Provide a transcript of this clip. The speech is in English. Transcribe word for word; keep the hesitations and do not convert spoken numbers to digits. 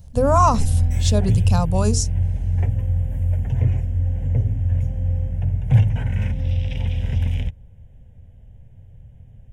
"They're off!" shouted the cowboys.